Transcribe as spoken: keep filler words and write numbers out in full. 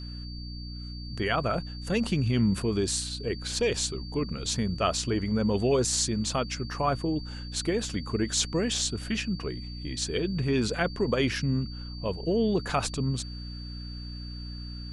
The other, thanking him for this excess of goodness in thus leaving them a voice in such a trifle, scarcely could express sufficiently, he said, his approbation of all the customs